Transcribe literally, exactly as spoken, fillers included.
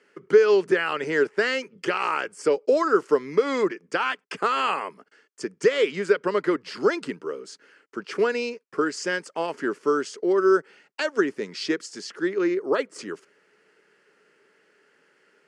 bill down here. Thank God. So order from mood dot com today. Use that promo code Drinking Bros for twenty percent off your first order. Everything ships discreetly right to your phone.